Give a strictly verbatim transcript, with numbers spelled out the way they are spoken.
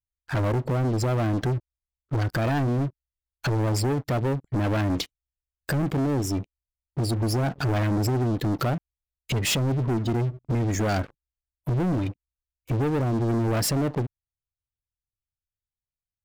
abarikurambuza abantu, bakarani, ababazi b'ebitabo n'abandi. Kampuni ezi niziguza abarambuzi ebintu nka ebishaho ebihuugire n'ebijwaro. Obumwe ebyo ebirambuzi nibibaasa